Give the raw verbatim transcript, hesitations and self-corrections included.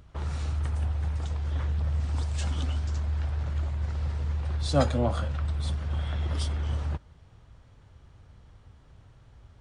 جزاك الله خير.